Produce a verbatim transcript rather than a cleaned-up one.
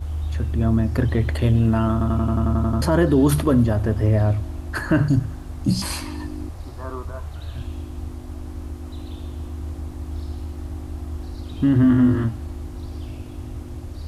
छुट्टियों में क्रिकेट खेलना, सारे दोस्त बन जाते थे यार। इधर उधर। हम्म हम्म हम्म, हम्म।